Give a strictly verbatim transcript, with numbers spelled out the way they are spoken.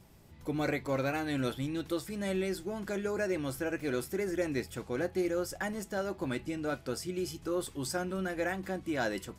Como recordarán, en los minutos finales, Wonka logra demostrar que los tres grandes chocolateros han estado cometiendo actos ilícitos usando una gran cantidad de chocolate.